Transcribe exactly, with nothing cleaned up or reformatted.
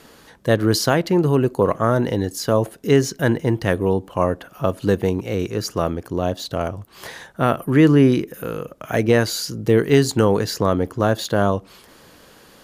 that reciting the Holy Quran in itself is an integral part of living a Islamic lifestyle. Uh, really, uh, I guess there is no Islamic lifestyle